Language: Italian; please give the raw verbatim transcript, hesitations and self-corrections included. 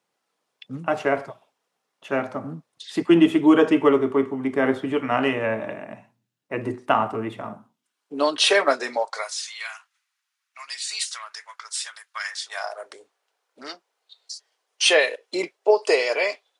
Mm? Ah, certo, certo. Mm? Sì, quindi figurati quello che puoi pubblicare sui giornali è, è dettato, diciamo. Non c'è una democrazia, non esiste una democrazia nei paesi arabi. Mm? C'è il potere